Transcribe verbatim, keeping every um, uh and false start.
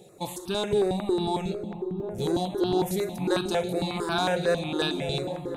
تفتنون ذوقوا فتنتكم هذا الذي